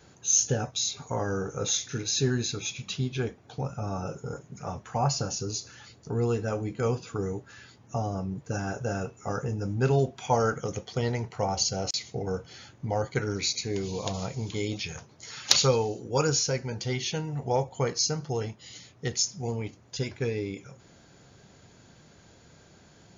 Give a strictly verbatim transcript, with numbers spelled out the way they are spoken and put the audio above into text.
steps are a series of strategic uh, uh, processes really that we go through um, that, that are in the middle part of the planning process for marketers to uh, engage in. So what is segmentation? Well, quite simply, it's when we take a